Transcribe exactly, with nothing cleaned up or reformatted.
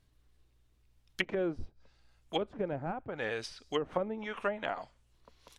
Because what's going to happen is we're funding Ukraine now.